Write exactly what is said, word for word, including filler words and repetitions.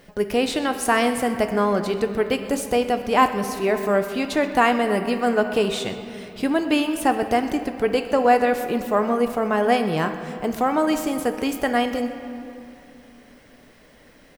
Application of science and technology to predict the state of the atmosphere for a future time and a given location. Human beings have attempted to predict the weather informally for millennia, and formally since at least the nineteenth